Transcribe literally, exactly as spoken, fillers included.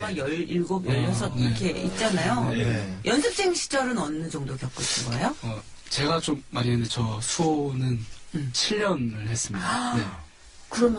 열일곱, 열여섯 이렇게 있잖아요. 네. 연습생 시절은 어느 정도 겪으신 거예요? 어, 제가 좀 많이 했는데 저 수호는 음. 칠 년을 했습니다. 아, 네. 그러면